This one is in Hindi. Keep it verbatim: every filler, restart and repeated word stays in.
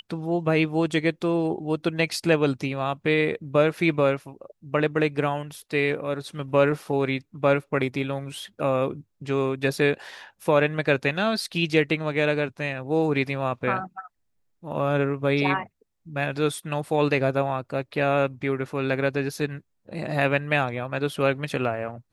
तो वो भाई वो जगह तो, वो तो नेक्स्ट लेवल थी वहां पे। बर्फ ही बर्फ, बड़े बड़े ग्राउंड्स थे और उसमें बर्फ हो रही, बर्फ पड़ी थी। लोग अ, जो जैसे फॉरेन में करते हैं ना, स्की जेटिंग वगैरह करते हैं, वो हो रही थी वहां पे। हाँ हाँ। और भाई क्या। मैंने तो स्नोफॉल देखा था वहां का, क्या ब्यूटीफुल लग रहा था, जैसे हेवन में आ गया हूँ मैं, तो स्वर्ग में चला आया हूँ।